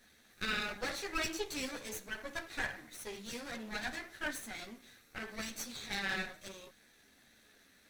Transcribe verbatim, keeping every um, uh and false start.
Uh, what you're going to do is work with a partner. So you and one other person are going to have a